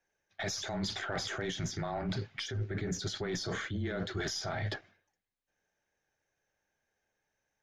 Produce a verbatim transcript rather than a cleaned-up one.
As Tom's frustrations mount, Chip begins to sway Sophia to his side.